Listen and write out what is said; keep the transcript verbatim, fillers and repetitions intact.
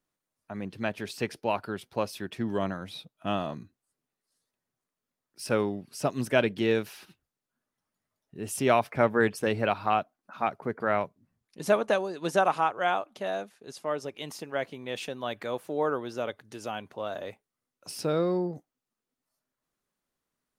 I mean, to match your six blockers plus your two runners. Um, so something's got to give. They see off coverage. They hit a hot, hot, quick route. Is that what that was? Was that a hot route, Kev? As far as like instant recognition, like go for it, or was that a design play? So